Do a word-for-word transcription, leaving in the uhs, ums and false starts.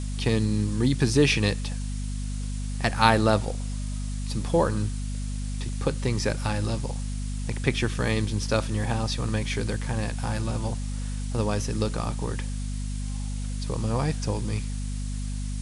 can reposition it at eye level. It's important to put things at eye level. Like picture frames and stuff in your house, you want to make sure they're kind of at eye level, otherwise they look awkward. That's what my wife told me.